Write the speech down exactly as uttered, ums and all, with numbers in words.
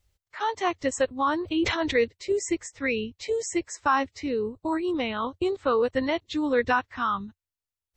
Contact us at one eight hundred, two six three, two six five two or email info at the net jeweler dot com.